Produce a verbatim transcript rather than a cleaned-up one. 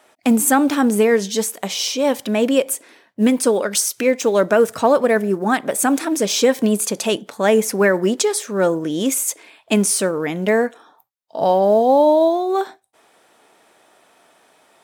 And sometimes there's just a shift. Maybe it's mental or spiritual or both. Call it whatever you want. But sometimes a shift needs to take place where we just release and surrender all